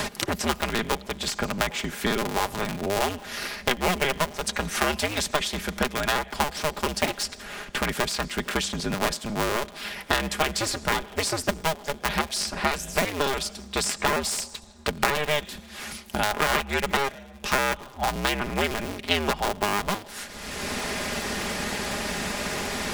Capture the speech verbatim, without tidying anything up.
It's not going to be a book that just kind of makes you feel lovely and warm. It will be a book that's confronting, especially for people in our cultural context, twenty-first century Christians in the Western world. And to anticipate, this is the book that perhaps has the most discussed, debated, uh, argued about part on men and women in the whole Bible.